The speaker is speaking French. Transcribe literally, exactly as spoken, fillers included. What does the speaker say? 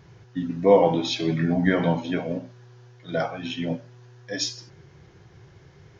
Il borde sur une longueur d'environ la région est